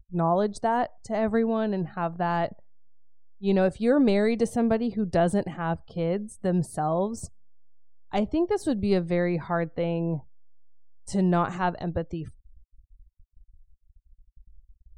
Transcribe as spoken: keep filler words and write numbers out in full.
acknowledge that to everyone and have that, you know, if you're married to somebody who doesn't have kids themselves, I think this would be a very hard thing to not have empathy